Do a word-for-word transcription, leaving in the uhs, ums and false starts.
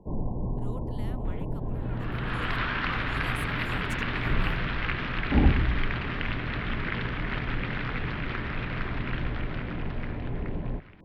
ரோட்ல மழைக்கு அப்புறம்